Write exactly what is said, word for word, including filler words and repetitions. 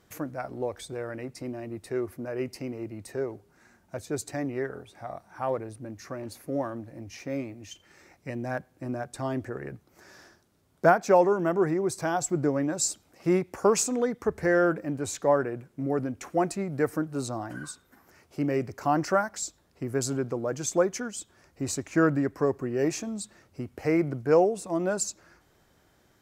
different that looks there in eighteen ninety-two from that eighteen eighty-two. That's just ten years, how, how it has been transformed and changed in that, in that time period. Batchelder, remember, he was tasked with doing this. He personally prepared and discarded more than twenty different designs. He made the contracts, he visited the legislatures, he secured the appropriations, he paid the bills on this.